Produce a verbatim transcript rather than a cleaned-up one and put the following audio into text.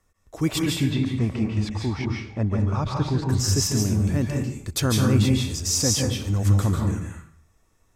Quick strategic thinking is crucial, and when obstacles consistently impede, determination is essential in overcoming them.